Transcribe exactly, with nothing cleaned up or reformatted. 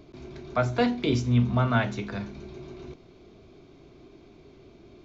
поставь песни монатика.